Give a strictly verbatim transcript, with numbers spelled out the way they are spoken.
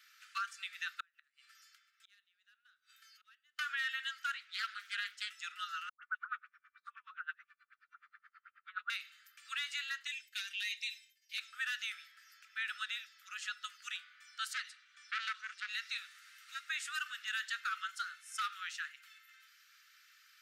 पाच निविदा काढल्या आहेत. या निविदांना मान्यता मिळाल्यानंतर या मंदिरांच्या जीर्णोद्धारात पुणे जिल्ह्यातील कार्ला येथील एकविरा देवी, बीड मधील पुरुषोत्तमपुरी तसेच कोल्हापूर जिल्ह्यातील कोपेश्वर मंदिराच्या कामांचा समावेश आहे.